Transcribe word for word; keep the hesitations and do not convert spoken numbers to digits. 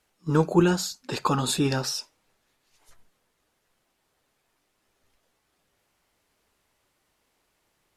Núculas desconocidas.